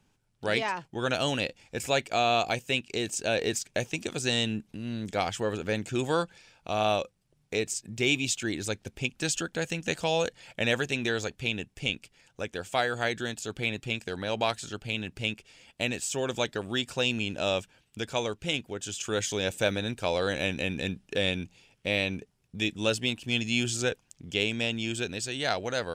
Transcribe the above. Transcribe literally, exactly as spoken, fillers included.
right? Yeah. We're going to own it. It's like, uh, I think it's, uh, it's, I think it was in, mm, gosh, where was it? Vancouver. Uh, it's Davie Street is like the pink district, I think they call it. And everything there is like painted pink. Like their fire hydrants are painted pink. Their mailboxes are painted pink. And it's sort of like a reclaiming of the color pink, which is traditionally a feminine color. And, and, and, and, and the lesbian community uses it. Gay men use it. And they say, yeah, whatever.